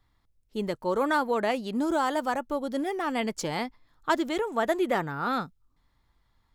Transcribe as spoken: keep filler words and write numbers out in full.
இந்த கொரோனாவோட இன்னொரு அலை வரப்போகுதுன்னு நான் நினைச்சேன். அது வெறும் வதந்தி தானா?